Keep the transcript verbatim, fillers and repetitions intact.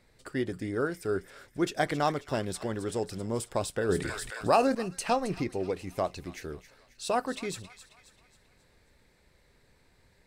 created the earth, or which economic plan is going to result in the most prosperity. Rather than telling people what he thought to be true, Socrates